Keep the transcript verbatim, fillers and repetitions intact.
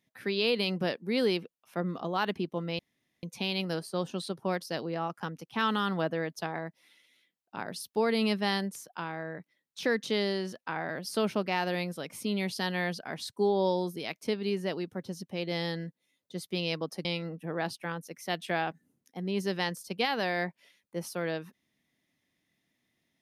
creating, but really from a lot of people, maintaining those social supports that we all come to count on, whether it's our our sporting events, our churches, our social gatherings like senior centers, our schools, the activities that we participate in, just being able to go to restaurants, et cetera. And these events together, this sort of